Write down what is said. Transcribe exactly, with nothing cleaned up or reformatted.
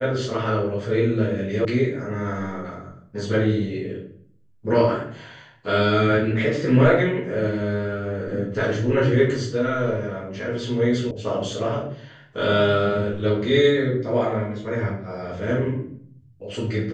لا الصراحة لو رافائيل لياو جه أنا بالنسبة لي رائع. آه، من حتة المهاجم آه، بتاع لشبونة جيركس ده، آه، مش عارف اسمه ايه، اسمه صعب الصراحة. آه، لو جه طبعا أنا بالنسبة لي هبقى فاهم مبسوط جدا.